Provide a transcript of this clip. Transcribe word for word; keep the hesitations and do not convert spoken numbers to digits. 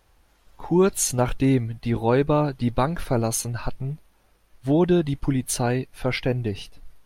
Kurz nachdem die Räuber die Bank verlassen hatten, wurde die Polizei verständigt.